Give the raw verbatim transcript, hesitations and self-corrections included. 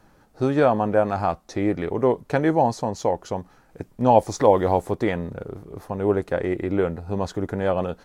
Hur gör man denna här tydlig? Och då kan det ju vara en sån sak som ett, några förslag jag har fått in från olika i, i Lund hur man skulle kunna göra nu.